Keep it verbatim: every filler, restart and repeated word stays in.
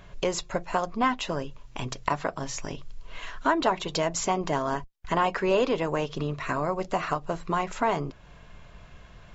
is propelled naturally and effortlessly. I'm Doctor Deb Sandella, and I created Awakening Power with the help of my friend,